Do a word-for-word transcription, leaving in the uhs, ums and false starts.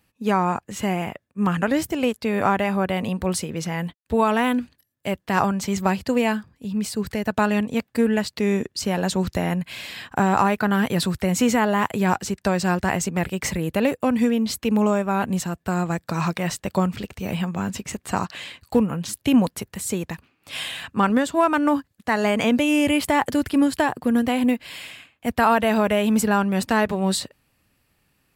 Ja se mahdollisesti liittyy A D H D:n impulsiiviseen puoleen, että on siis vaihtuvia ihmissuhteita paljon ja kyllästyy siellä suhteen ä, aikana ja suhteen sisällä. Ja sitten toisaalta esimerkiksi riitely on hyvin stimuloivaa, niin saattaa vaikka hakea sitten konfliktia ihan vaan siksi, että saa kunnon stimut sitten siitä. Mä oon myös huomannut tälleen empiiristä tutkimusta, kun on tehnyt, että A D H D-ihmisillä on myös taipumus